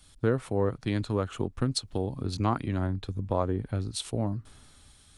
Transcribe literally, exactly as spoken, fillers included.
Therefore, the intellectual principle is not united to the body as its form.